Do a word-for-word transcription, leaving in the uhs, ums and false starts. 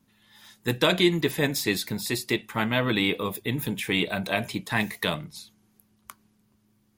The dug-in defences consisted primarily of infantry and anti-tank guns.